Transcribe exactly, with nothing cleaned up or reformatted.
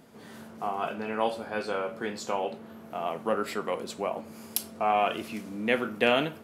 Uh, and then it also has a pre-installed uh, rudder servo as well. Uh, if you've never done